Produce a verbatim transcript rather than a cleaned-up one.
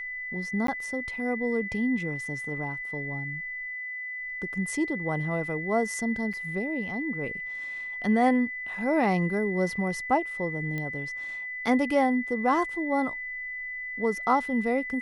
was not so terrible or dangerous as the wrathful one. The conceited one, however, was sometimes very angry, and then her anger was more spiteful than the others, and again the wrathful one was often very conceited